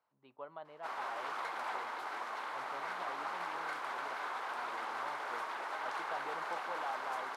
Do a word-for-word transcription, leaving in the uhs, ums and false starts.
de igual manera para él. Entonces ahí es donde uno dice, no, pues hay que cambiar un poco la, la